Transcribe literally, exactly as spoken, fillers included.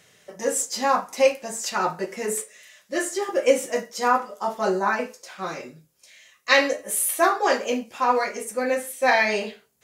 this job, take this job, because this job is a job of a lifetime. And someone in power is going to say,